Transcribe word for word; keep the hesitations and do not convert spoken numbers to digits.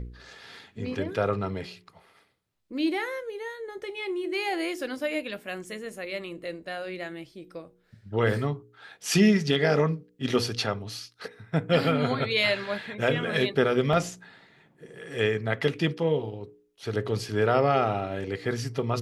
Intentaron Mirá. a México. Mirá, mirá, no tenía ni idea de eso. No sabía que los franceses habían intentado ir a México. Bueno, sí llegaron y los echamos. Muy bien, bueno, El- muy eh, bien. Pero además, eh, en aquel tiempo se le consideraba el ejército más